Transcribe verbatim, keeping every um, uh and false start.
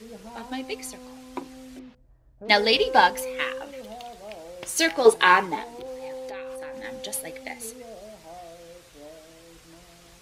of my big circle. Now ladybugs have circles on them. They have dots on them, just like this.